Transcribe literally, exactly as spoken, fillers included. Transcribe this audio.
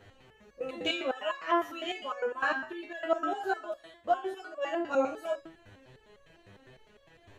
त्यही भएर आफूले घरमा प्रिपेयर गर्नुहोस् अब गर्नु सक्नु भएन घरमा